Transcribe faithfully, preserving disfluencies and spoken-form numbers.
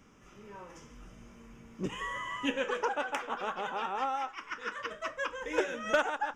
No. Ian.